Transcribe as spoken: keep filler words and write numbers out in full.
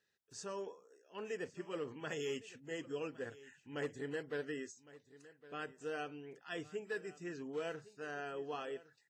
So only the people of my age, maybe older, might remember this. But um, I think that it is worth uh, while